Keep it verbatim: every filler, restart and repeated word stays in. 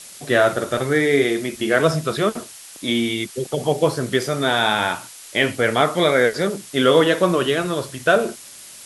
que a tratar de mitigar la situación y poco a poco se empiezan a enfermar por la radiación y luego ya cuando llegan al hospital